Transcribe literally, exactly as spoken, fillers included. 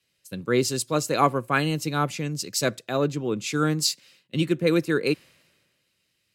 than braces. Plus, they offer financing options, accept eligible insurance, and you could pay with your